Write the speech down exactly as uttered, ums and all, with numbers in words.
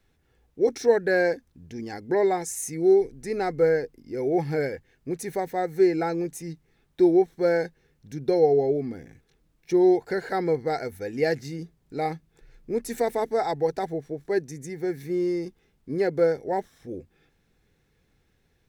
Wotrɔ ɖe dunyagblɔla siwo dina be yewohe ŋutifafa vɛ la ŋuti to woƒe dudɔwɔwɔwo me. Tso xexea me ʋã evelia dzi la, ŋutifafa ƒe abɔtaƒoƒo ƒe didi vevie nye be woaƒo